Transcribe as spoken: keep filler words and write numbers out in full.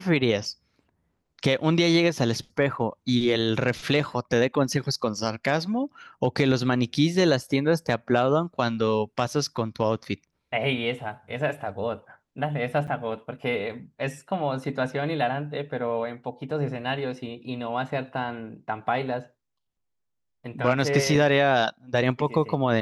preferirías? ¿Que un día llegues al espejo y el reflejo te dé consejos con sarcasmo o que los maniquís de las tiendas te aplaudan cuando pasas con tu outfit? Ey, esa, esa está God. Dale, esa está God, porque es como situación hilarante, pero en poquitos escenarios y, y no va a ser tan, tan pailas. Bueno, es que sí Entonces, daría, daría un sí, sí, poco sí. como de